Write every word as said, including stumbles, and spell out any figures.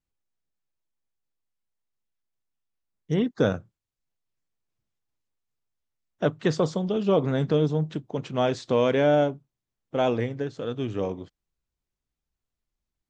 Eita, é porque só são dois jogos, né? Então eles vão tipo, continuar a história para além da história dos jogos.